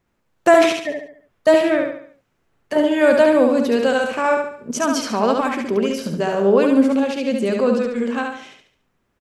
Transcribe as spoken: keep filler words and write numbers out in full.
但是但是但是但是我会觉得它像桥的话是独立存在的。我为什么说它是一个结构？就是它